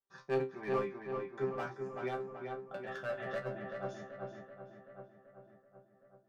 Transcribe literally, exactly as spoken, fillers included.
Chyrgrwyd gyfathriad a dechrau edrych o gwmpas.